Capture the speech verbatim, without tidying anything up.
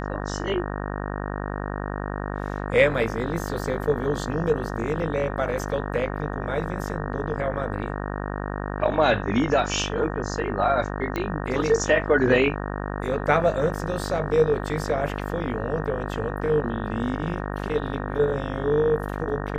Não sei. É, mas ele, se você for ver os números dele, ele é, parece que é o técnico mais vencedor do Real Madrid. Real Madrid, da Champions, sei lá, perdeu todos esses recordes aí. Eu tava, antes de eu saber a notícia, eu acho que foi ontem ou anteontem, eu li que ele ganhou, o que